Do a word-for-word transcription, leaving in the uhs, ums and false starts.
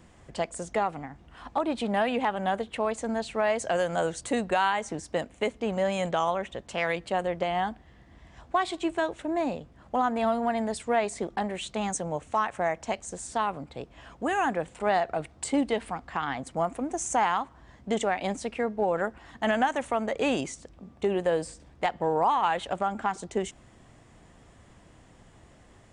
for Texas governor. Oh, did you know you have another choice in this race other than those two guys who spent fifty million dollars to tear each other down? Why should you vote for me? Well, I'm the only one in this race who understands and will fight for our Texas sovereignty. We're under threat of two different kinds, one from the south due to our insecure border, and another from the east due to those that barrage of unconstitutional